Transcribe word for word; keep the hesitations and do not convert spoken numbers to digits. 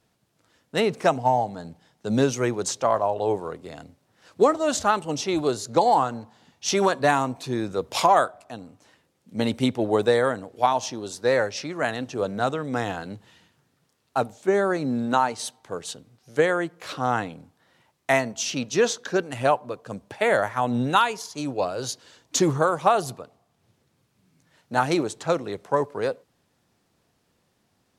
Then he'd come home and the misery would start all over again. One of those times when she was gone, she went down to the park and many people were there. And while she was there, she ran into another man, a very nice person, very kind. And she just couldn't help but compare how nice he was to her husband. Now, he was totally appropriate.